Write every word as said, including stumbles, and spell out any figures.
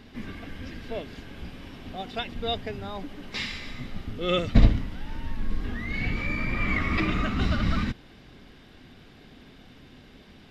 Fun. Oh, track's broken now. Ugh.